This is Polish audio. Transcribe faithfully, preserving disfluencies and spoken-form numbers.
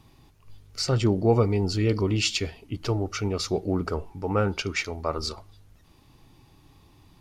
"Wsadził głowę między jego liście i to mu przyniosło ulgę, bo męczył się bardzo."